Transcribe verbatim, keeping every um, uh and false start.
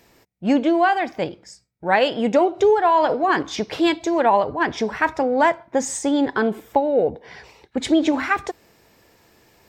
you do other things, right? You don't do it all at once. You can't do it all at once. You have to let the scene unfold, which means you have to